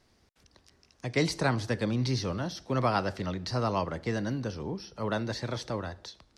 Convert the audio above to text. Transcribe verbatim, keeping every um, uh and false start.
Aquells trams de camins i zones que una vegada finalitzada l'obra queden en desús hauran de ser restaurats.